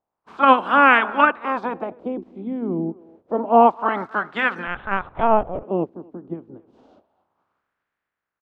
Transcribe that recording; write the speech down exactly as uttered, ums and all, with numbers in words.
So, hi, what is it that keeps you from offering forgiveness as God would offer forgiveness?